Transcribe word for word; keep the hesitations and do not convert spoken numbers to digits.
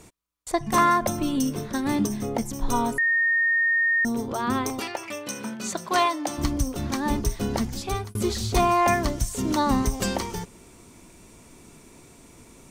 sa kapihan. Let's pause a while. Sa kwentuhan, a chance to share a smile.